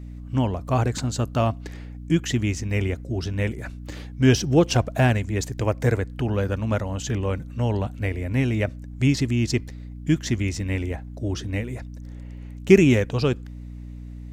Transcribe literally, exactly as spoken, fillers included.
nolla kahdeksan nolla nolla yksi viisi neljä kuusi neljä. Myös WhatsApp-ääniviestit ovat tervetulleita. Numero on silloin nolla neljä neljä viisi viisi yksi viisi neljä kuusi neljä. Kirjeet osoittaa